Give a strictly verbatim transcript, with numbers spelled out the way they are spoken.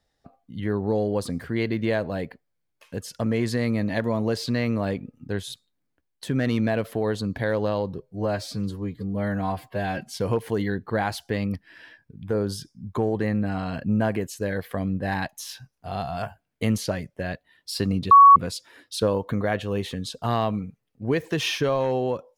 your role wasn't created yet. Like, it's amazing. And everyone listening, like, there's too many metaphors and paralleled lessons we can learn off that. So hopefully you're grasping those golden uh, nuggets there from that uh, insight that Sydney just gave us. So congratulations. Um, with the show,